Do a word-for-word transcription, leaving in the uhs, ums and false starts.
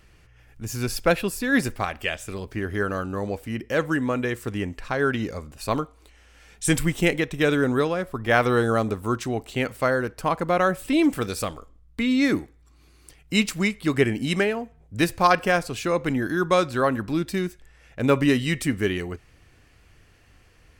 This is a special series of podcasts that will appear here in our normal feed every Monday for the entirety of the summer. Since we can't get together in real life, we're gathering around the virtual campfire to talk about our theme for the summer, Be You. Each week, you'll get an email. This podcast will show up in your earbuds or on your Bluetooth, and there'll be a YouTube video with